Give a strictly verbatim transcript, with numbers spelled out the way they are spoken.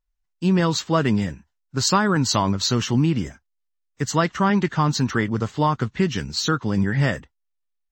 Emails flooding in. The siren song of social media. It's like trying to concentrate with a flock of pigeons circling your head.